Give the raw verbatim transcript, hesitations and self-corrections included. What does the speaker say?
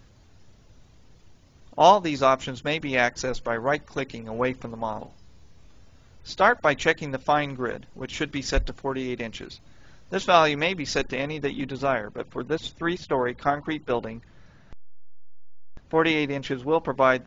All these options may be accessed by right-clicking away from the model. Start by checking the fine grid, which should be set to forty-eight inches. This value may be set to any that you desire, but for this three-story concrete building, forty-eight inches will provide